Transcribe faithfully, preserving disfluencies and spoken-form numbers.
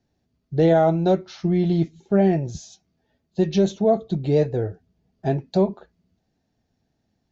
They are not really friends, they just work together and talk